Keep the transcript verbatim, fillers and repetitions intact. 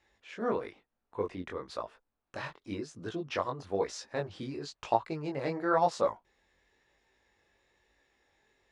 "Surely," quoth he to himself, "that is Little John's voice, and he is talking in anger also."